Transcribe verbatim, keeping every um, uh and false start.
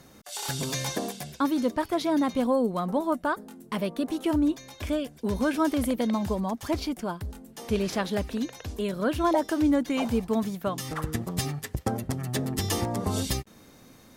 Envie de partager un apéro ou un bon repas? Avec Epicure Me, crée ou rejoins des événements gourmands près de chez toi. Télécharge l'appli et rejoins la communauté des bons vivants.